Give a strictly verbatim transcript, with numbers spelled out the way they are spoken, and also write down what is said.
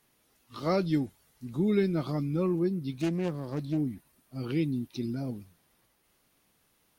Radio, goulenn a ra Nolwenn degemer ar radioioù, a rin n'int ket laouen.